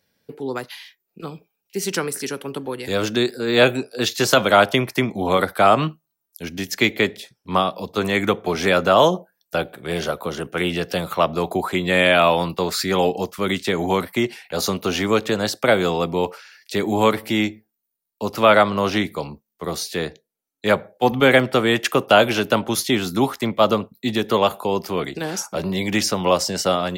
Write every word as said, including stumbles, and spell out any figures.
manipulovať. No, ty si čo myslíš o tomto bode? Ja vždy, ja ešte sa vrátim k tým uhorkám. Vždycky, keď ma o to niekto požiadal, tak vieš, akože príde ten chlap do kuchyne a on tou sílou otvorí tie uhorky. Ja som to v živote nespravil, lebo tie uhorky otváram nožíkom. Proste ja podberem to viečko tak, že tam pustíš vzduch, tým pádom ide to ľahko otvoriť. Yes. A nikdy som vlastne sa ani